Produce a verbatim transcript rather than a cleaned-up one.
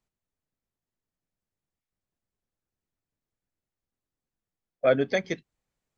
Ah, ne t'inquiète